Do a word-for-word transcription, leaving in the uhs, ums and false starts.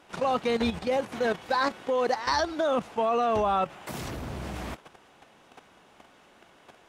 clock, and he gets the backboard and the follow-up.